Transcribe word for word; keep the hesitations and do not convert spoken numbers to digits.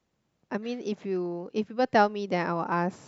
I mean if you if people tell me then I will ask